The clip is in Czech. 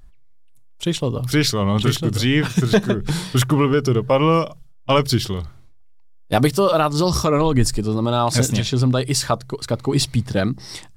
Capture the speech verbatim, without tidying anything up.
Přišlo to. Přišlo, no, přišlo trošku to. dřív, trošku, trošku blbě to dopadlo, ale přišlo. Já bych to rád vzal chronologicky, to znamená, vlastně řešil jsem tady i s, Chatko, s Katkou, i s Pítrem.